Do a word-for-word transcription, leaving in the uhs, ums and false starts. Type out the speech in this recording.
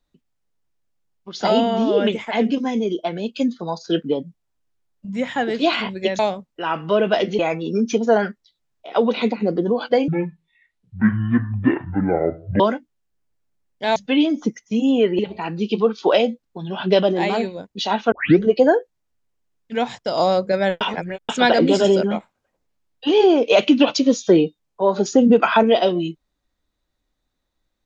بورسعيد دي اه، دي من حبيبتي. اجمل الاماكن في مصر بجد. دي وفيها حبيبتي ح- بجد. اه. العباره بقى دي، يعني ان انت مثلا اول حاجه احنا بنروح دايما بنبدا بالعباره. اه. اكسبيرينس كتير اللي بتعديكي بور فؤاد، ونروح جبل الملح، ايوه. مش عارفه قبل كده. رحت اه جبل الحمراء بس عارفه ما بقى عجبنيش جبل الملح، الصراحة. ليه؟ اكيد رحتي في الصيف، هو في الصيف بيبقى حر قوي.